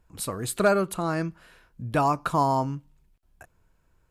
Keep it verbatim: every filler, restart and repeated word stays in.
I'm sorry, Strato Time dot com.